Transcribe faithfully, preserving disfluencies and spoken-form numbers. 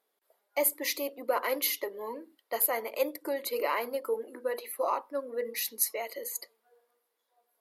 Es besteht Übereinstimmung, dass eine endgültige Einigung über die Verordnung wünschenswert ist.